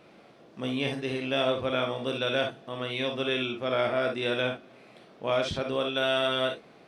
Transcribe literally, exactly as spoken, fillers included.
من يهده الله فلا مضل له ومن يضلل فلا هادي له وأشهد أن لا